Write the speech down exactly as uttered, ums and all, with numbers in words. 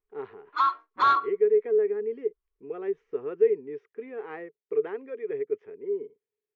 मैले गरेका लगानीले मलाई सहजै निष्क्रिय आय प्रदान गरिरहेको छ नि।